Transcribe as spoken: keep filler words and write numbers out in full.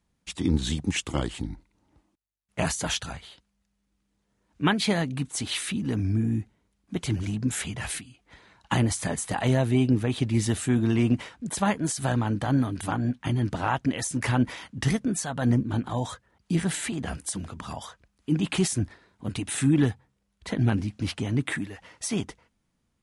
In sieben Streichen. Erster Streich. Mancher gibt sich viele Mühe mit dem lieben Federvieh. Einesteils der Eier wegen, welche diese Vögel legen, zweitens, weil man dann und wann einen Braten essen kann, drittens aber nimmt man auch ihre Federn zum Gebrauch, in die Kissen und die Pfühle, denn man liegt nicht gerne kühle. Seht,